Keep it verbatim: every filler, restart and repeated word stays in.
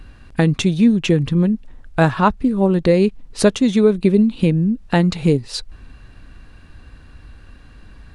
And to you, gentlemen, a happy holiday, such as you have given him and his.